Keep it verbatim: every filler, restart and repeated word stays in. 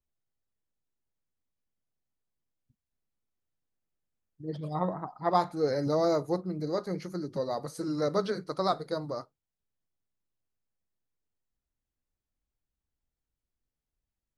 ماشي، أنا هب- هبعت اللي هو فوت من دلوقتي ونشوف اللي طالع. بس البادجت انت طالع بكام بقى؟